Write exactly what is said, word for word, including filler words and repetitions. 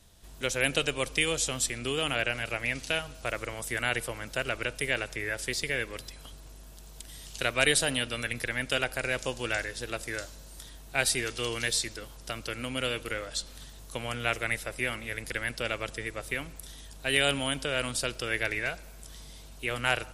Los eventos deportivos son sin duda una gran herramienta para promocionar y fomentar la práctica de la actividad física y deportiva. Tras varios años donde el incremento de las carreras populares en la ciudad ha sido todo un éxito, tanto en número de pruebas como en la organización y el incremento de la participación, ha llegado el momento de dar un salto de calidad y aunar